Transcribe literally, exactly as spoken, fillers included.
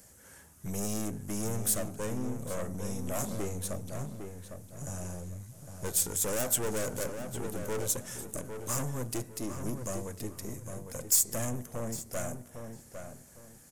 me being something or me not being something. Um, it's, so that's where that, that that's where the Buddha said that bhava ditti, vibhava ditti, that, that standpoint, that